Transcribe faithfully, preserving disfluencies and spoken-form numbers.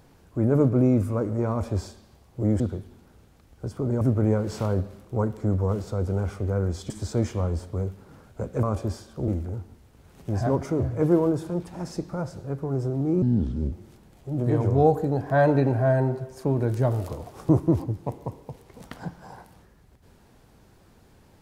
We never believe, like the artists, we're stupid. That's what everybody outside White Cube or outside the National Gallery is used to socialise with, that every artist is you know? It's not true. Everyone is a fantastic person. Everyone is an amazing individual. You're walking hand in hand through the jungle.